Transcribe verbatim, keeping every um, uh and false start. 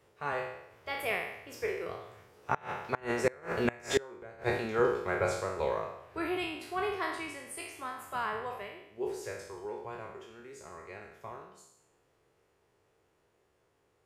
Hi. That's Aaron. He's pretty cool. Hi, my name is Aaron, and next year we'll be backpacking Europe with my best friend Laura. We're hitting twenty countries in six months by WOOFing. WOOF stands for Worldwide Opportunities on Organic Farms.